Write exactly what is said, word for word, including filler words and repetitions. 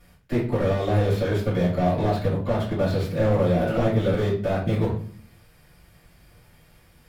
Tikkurilla lähiössä ystävien kanssa laskenut kaksikymmentä euroja, että kaikille riittää niin kuin